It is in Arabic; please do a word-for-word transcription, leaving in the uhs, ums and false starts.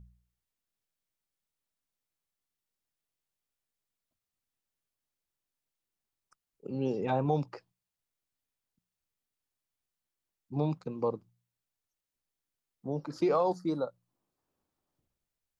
يعني ممكن. ممكن برضه. ممكن في اه وفي لا.